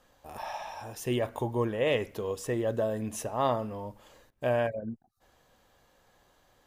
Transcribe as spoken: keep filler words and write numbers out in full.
sei a Cogoleto, sei ad Arenzano. eh,